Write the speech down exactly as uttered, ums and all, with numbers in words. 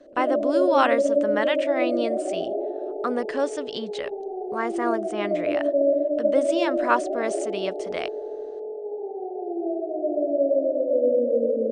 By the blue waters of the Mediterranean Sea, on the coast of Egypt, lies Alexandria, a busy and prosperous city of today.